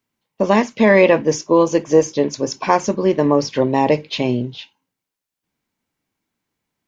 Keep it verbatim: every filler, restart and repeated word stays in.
The last period of the school's existence was possibly the most dramatic change.